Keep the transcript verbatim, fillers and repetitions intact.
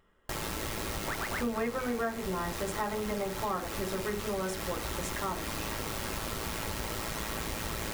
whom Waverly recognized as having been a part of his original escort to this cottage.